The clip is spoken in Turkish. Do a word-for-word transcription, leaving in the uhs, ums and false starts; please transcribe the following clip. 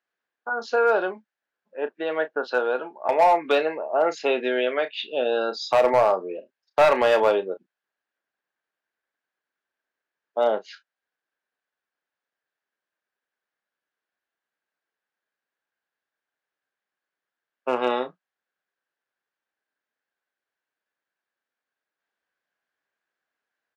Ben severim. Etli yemek de severim. Ama benim en sevdiğim yemek e, sarma abi ya. Sarmaya bayılırım. Evet. Hı hı.